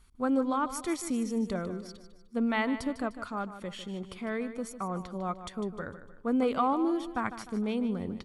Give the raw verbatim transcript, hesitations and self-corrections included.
When the lobster season dozed, the men took up cod fishing and carried this on till October, when they all moved back to the mainland